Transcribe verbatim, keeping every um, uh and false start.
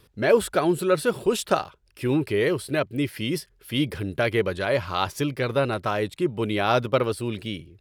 میں اس کاؤنسلر سے خوش تھا کیونکہ اس نے اپنی فیس فی گھنٹہ کے بجائے حاصل کردہ نتائج کی بنیاد پر وصول کی۔